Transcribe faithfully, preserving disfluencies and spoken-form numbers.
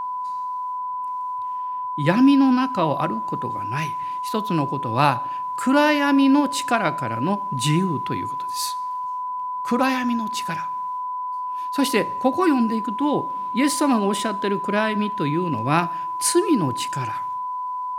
闇の中を歩くことがない。一つのことは暗闇の力からの自由ということです。暗闇の力。そしてここを読んでいくと、イエス様がおっしゃっている暗闇というのは罪の力、